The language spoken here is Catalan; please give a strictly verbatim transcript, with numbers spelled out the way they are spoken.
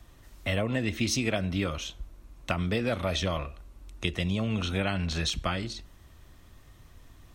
Era un edifici grandiós, també de rajol, que tenia uns grans espais